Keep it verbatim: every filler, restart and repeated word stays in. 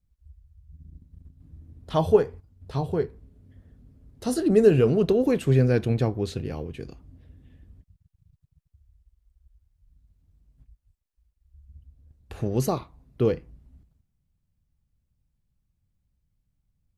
他会，他会，他这里面的人物都会出现在宗教故事里啊，我觉得。菩萨，对，